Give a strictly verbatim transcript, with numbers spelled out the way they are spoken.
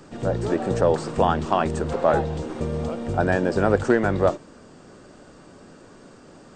Effectively controls the flying height of the boat. And then there's another crew member up